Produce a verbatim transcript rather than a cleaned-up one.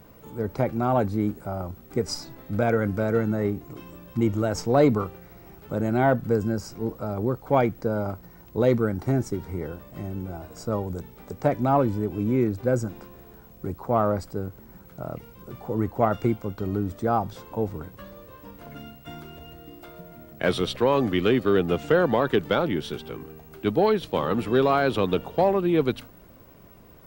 their technology uh, gets better and better and they need less labor. But in our business, uh, we're quite uh, labor intensive here, and uh, so the, the technology that we use doesn't require us to uh, require people to lose jobs over it. As a strong believer in the fair market value system, Du Bois Farms relies on the quality of its